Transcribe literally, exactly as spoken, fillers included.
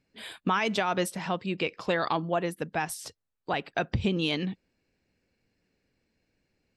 My job is to help you get clear on what is the best like opinion